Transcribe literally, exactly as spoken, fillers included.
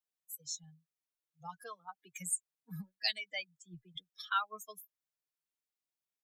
session. Buckle up because we're going to dive deep into powerful